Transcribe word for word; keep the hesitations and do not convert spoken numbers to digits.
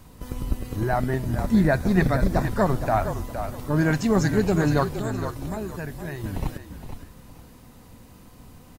La mentira tiene patitas cortas, con el archivo secreto del doctor Walter Klein.